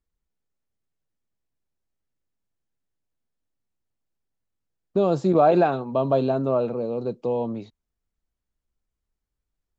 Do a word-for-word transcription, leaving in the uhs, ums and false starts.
No, sí bailan, van bailando alrededor de todo mis.